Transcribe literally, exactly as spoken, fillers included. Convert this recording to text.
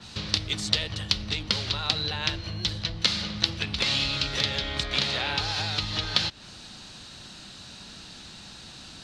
Instead, they roam our land. The need